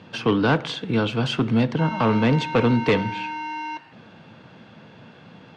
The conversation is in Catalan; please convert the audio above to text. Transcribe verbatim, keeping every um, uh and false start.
soldats i els va sotmetre almenys per un temps.